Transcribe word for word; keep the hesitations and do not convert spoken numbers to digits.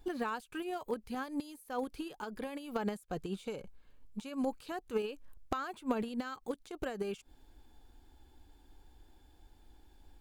રાષ્ટ્રીય ઉદ્યાનની સૌથી અગ્રણી વનસ્પતિ છે, જે મુખ્યત્વે પાંચમઢીના ઉચ્ચ પ્રદેશ